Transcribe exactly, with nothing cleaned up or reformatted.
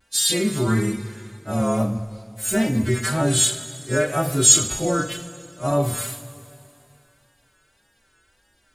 Avery uh, thing because of the support of